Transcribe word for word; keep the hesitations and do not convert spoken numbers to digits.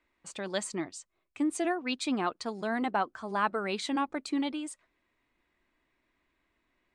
Listeners, consider reaching out to learn about collaboration opportunities